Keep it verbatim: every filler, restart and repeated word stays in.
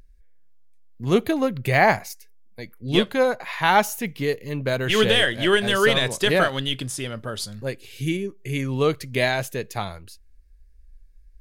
Luka looked gassed. Like Luka yep. has to get in better shape. You were there. You were in the arena. Someone. It's different yeah. when you can see him in person. Like he he looked gassed at times.